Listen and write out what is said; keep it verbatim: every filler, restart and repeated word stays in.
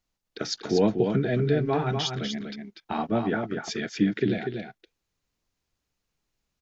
Das Chorwochenende war anstrengend, aber wir haben sehr viel gelernt.